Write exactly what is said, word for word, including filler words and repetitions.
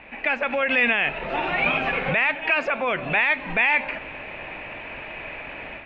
का सपोर्ट लेना है, बैक का सपोर्ट, बैक बैक